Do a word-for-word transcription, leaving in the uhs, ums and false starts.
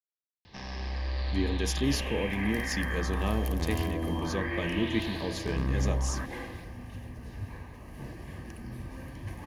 Während des Drehs koordiniert sie Personal und Technik und besorgt bei möglichen Ausfällen Ersatz.